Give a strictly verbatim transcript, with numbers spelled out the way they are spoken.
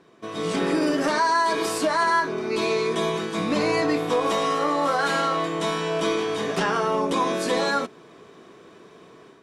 You could hide beside me, maybe for a while, but I won't tell.